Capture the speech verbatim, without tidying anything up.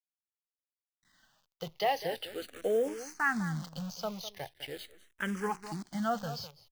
The desert was all sand in some stretches and rocky in others.